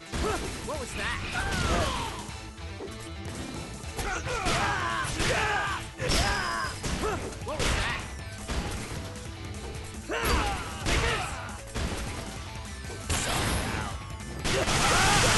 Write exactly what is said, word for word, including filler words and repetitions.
What was that? What was that?